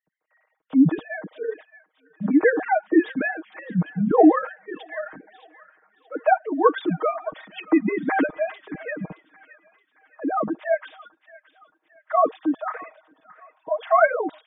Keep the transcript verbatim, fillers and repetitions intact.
Jesus answered, neither hath this man sinned, nor his parents, but that the works of God should be made manifest in him. And now the text, God's design, all trials